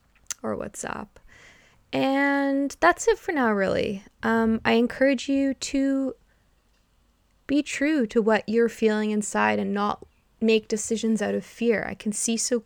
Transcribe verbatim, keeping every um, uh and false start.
or WhatsApp. And that's it for now, really. Um, I encourage you to be true to what you're feeling inside and not make decisions out of fear. I can see so